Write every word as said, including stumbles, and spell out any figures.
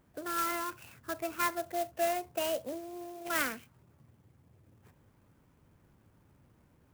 Mara, hope you have a good birthday. Mwah.